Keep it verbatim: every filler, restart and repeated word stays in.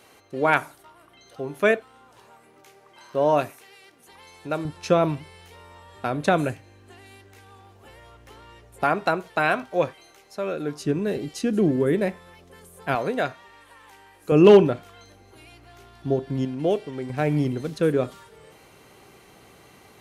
Wow, thốn phết. Rồi, năm trăm, tám trăm này, tám tám tám. Ôi, sao lại lực chiến này chưa đủ ấy này. Ảo thế nhỉ. Clone à. Một nghìn mốt và mình hai nghìn vẫn chơi được.